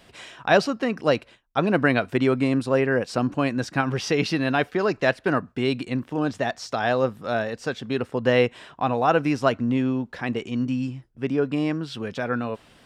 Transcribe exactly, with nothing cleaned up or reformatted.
I also think, like, I'm going to bring up video games later at some point in this conversation, and I feel like that's been a big influence, that style of uh, It's Such a Beautiful Day, on a lot of these, like, new kind of indie video games, which I don't know if